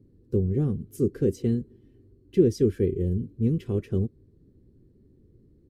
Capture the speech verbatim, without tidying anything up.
董让字克谦，浙秀水人，明朝成